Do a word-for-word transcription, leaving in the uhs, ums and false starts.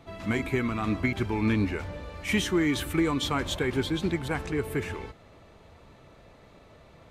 Make him an unbeatable ninja. Shisui's flea-on-sight status isn't exactly official.